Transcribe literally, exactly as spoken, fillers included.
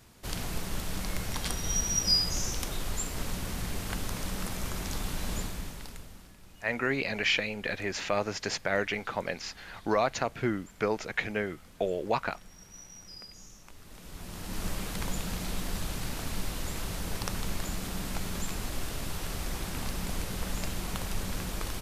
Angry and ashamed at his father's disparaging comments, Ra-Tapu builds a canoe, or waka.